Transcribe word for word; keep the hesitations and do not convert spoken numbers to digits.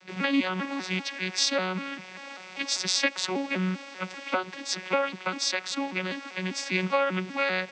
In many animals, it's it's um it's the sex organ of the plant. It's supplying plant sex organ, and it's the environment where